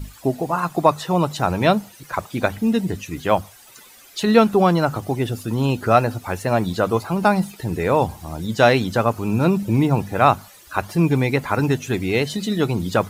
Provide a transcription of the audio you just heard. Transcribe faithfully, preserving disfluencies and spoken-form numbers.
꼭 꼬박꼬박 채워넣지 않으면 갚기가 힘든 대출이죠. 칠 년 동안이나 갖고 계셨으니 그 안에서 발생한 이자도 상당했을 텐데요. 이자에 이자가 붙는 복리 형태라 같은 금액의 다른 대출에 비해 실질적인 이자